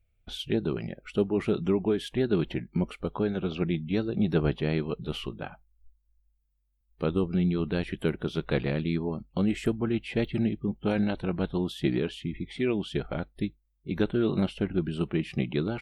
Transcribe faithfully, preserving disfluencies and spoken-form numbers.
следования, чтобы уже другой следователь мог спокойно развалить дело, не доводя его до суда. Подобные неудачи только закаляли его, он еще более тщательно и пунктуально отрабатывал все версии, фиксировал все факты и готовил настолько безупречные дела,